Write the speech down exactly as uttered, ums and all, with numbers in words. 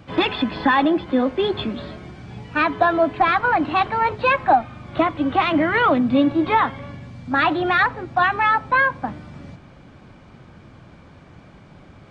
Six exciting still features. Have Fun Will Travel and Heckle and Jekyll. Captain Kangaroo and Dinky Duck. Mighty Mouse and Farmer Alfalfa.